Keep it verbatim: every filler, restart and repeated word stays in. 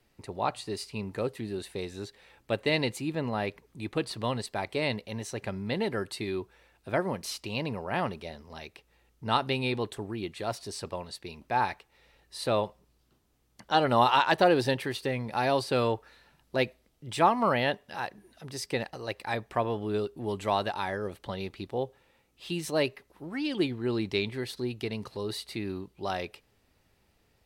to watch this team go through those phases. But then it's even like you put Sabonis back in, and it's like a minute or two of everyone standing around again, like not being able to readjust to Sabonis being back. So I don't know. I, I thought it was interesting. I also like John Morant. I, I'm just gonna like I probably will draw the ire of plenty of people. He's like really, really dangerously getting close to like